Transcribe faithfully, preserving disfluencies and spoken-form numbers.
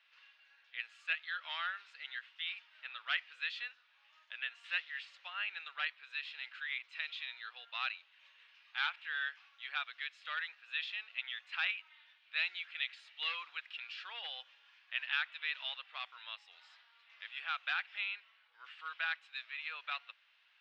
And set your arms and your feet in the right position, and then set your spine in the right position and create tension in your whole body. After you have a good starting position and you're tight, then you can explode with control and activate all the proper muscles. If you have back pain, refer back to the video about the